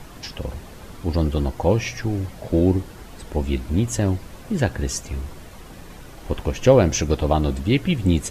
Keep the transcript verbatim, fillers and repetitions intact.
Czy to urządzono kościół, chór, spowiednicę i zakrystię. Pod kościołem przygotowano dwie piwnice